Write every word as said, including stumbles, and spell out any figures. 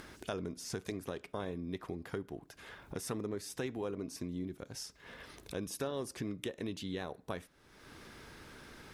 elements, so things like iron, nickel and cobalt, are some of the most stable elements in the universe. And stars can get energy out by